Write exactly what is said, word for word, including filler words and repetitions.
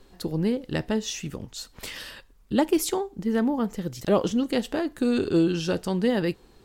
tourner la page suivante. La question des amours interdits. Alors, je ne vous cache pas que euh, j'attendais avec